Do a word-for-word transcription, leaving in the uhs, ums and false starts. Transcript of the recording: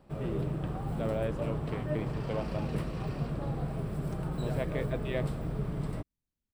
Y la verdad es algo que, que disfruté bastante. O sea que a ti